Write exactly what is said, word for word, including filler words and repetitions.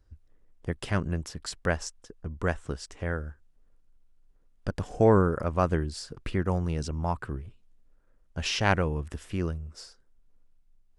Their countenance expressed a breathless terror. But the horror of others appeared only as a mockery, a shadow of the feelings